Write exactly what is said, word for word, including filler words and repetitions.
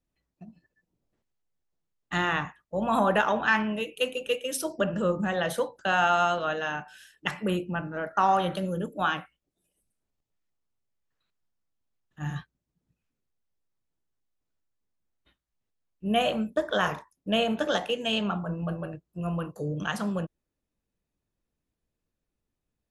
À, ủa mà hồi đó ông ăn cái cái cái cái cái súp bình thường hay là súp ờ, gọi là đặc biệt mà to dành cho người nước ngoài? À, nem tức là nem tức là cái nem mà mình mình mình mình cuộn lại xong mình